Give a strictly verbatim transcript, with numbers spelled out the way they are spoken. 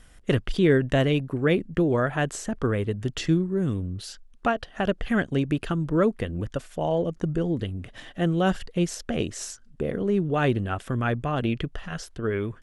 It appeared that a great door had separated the two rooms, but had apparently become broken with the fall of the building, and left a space barely wide enough for my body to pass through.